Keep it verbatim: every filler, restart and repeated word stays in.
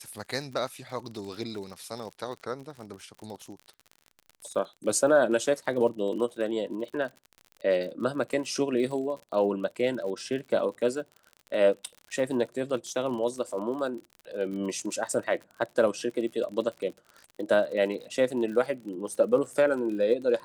في مكان بقى فيه حقد وغل ونفسنا وبتاع والكلام ده، فانت مش هتكون مبسوط. صح، بس انا انا شايف حاجه برضو، نقطه تانية، ان احنا آه، مهما كان الشغل ايه هو، او المكان او الشركه او كذا، آه، شايف انك تفضل تشتغل موظف عموما آه، مش مش احسن حاجه، حتى لو الشركه دي بتقبضك كام. انت يعني شايف ان الواحد مستقبله فعلا اللي يقدر